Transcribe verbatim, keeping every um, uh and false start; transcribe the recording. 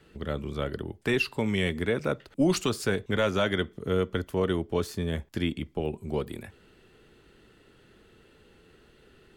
u gradu Zagrebu. Teško mi je gledat u što se grad Zagreb e, pretvorio u posljednje tri i pol godine.